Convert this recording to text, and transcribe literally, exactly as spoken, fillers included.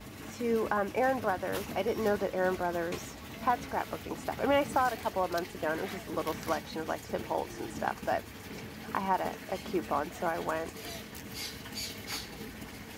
to um, Aaron Brothers. I didn't know that Aaron Brothers had scrapbooking stuff. I mean, I saw it a couple of months ago, and it was just a little selection of like Tim Holtz and stuff, but I had a, a coupon, so I went.